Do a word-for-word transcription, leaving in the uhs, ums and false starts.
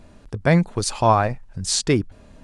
The bank was high and steep,